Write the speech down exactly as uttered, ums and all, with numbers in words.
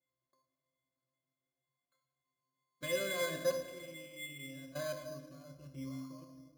Pero la verdad que dar resultados y bajos